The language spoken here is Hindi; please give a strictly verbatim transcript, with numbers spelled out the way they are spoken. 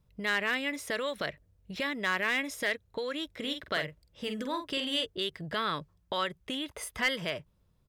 नारायण सरोवर या नारायणसर कोरी क्रीक पर हिंदुओं के लिए एक गाँव और तीर्थ स्थल है।